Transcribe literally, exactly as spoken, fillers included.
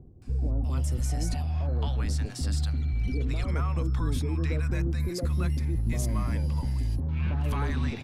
Once in the system, always in the system. The amount of personal data that thing is collecting is mind-blowing. Violating